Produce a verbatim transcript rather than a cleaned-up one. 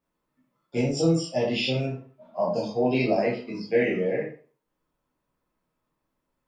Pinson's edition of the Holy Life is very rare.